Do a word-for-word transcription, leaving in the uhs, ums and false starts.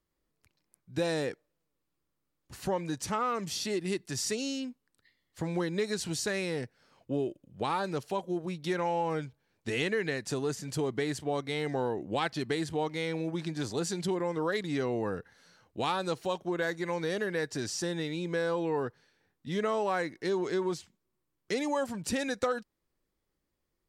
that from the time shit hit the scene, from where niggas was saying, well, why in the fuck would we get on the internet to listen to a baseball game or watch a baseball game when we can just listen to it on the radio? Or why in the fuck would I get on the internet to send an email? Or, you know, like it, it was anywhere from ten to thirteen.